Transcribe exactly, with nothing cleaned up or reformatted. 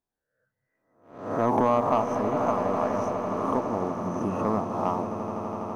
有個亞伯死行嚟為食谷路唔見咗人喊